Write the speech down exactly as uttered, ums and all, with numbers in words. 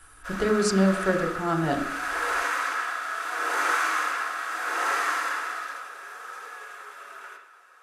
But there was no further comment.